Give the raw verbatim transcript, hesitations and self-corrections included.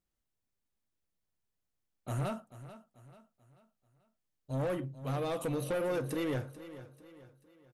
Ajá. Oye, va, va, como un juego de trivia.